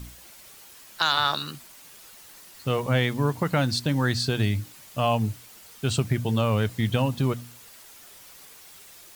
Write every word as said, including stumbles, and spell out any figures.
Um, so, hey, real quick on Stingray City, um, just so people know, if you don't do it